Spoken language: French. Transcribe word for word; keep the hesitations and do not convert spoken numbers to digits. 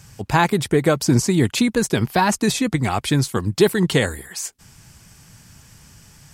Package pickups and see your cheapest and fastest shipping options from different carriers.